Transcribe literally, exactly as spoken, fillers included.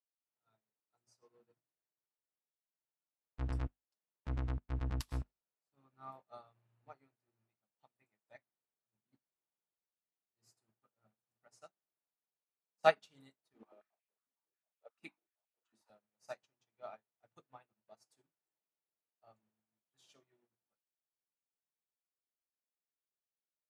unsolo them. So now, um, what you want to make a pumping effect on the beat is to put a compressor, sidechain it to a, a kick, which is um, a sidechain trigger. I, I put mine on bus two. Um, just show you.